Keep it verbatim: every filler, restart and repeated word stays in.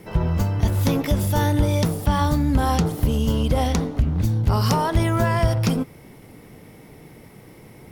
I think I finally found my feet and I hardly